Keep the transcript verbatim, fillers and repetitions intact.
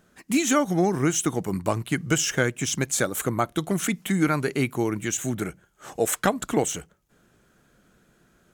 Die zou gewoon rustig op een bankje beschuitjes met zelfgemaakte confituur aan de eekhoorntjes voederen. Of kantklossen.